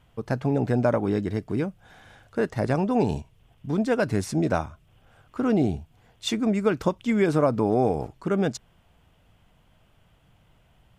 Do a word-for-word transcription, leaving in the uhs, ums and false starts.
대통령 된다라고 얘기를 했고요. 그런데 대장동이 문제가 됐습니다. 그러니 지금 이걸 덮기 위해서라도 그러면